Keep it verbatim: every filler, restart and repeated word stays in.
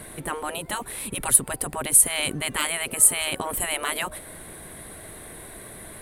y tan bonito, y por supuesto por ese detalle de que ese once de mayo